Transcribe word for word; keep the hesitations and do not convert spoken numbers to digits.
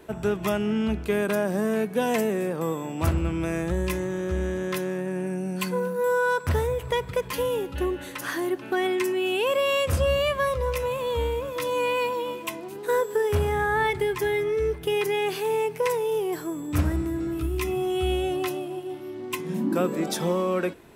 बन के रह गए हो मन में, हाँ, कल तक थे तुम हर पल मेरे जीवन में, अब याद बन के रह गए हो मन में। कभी छोड़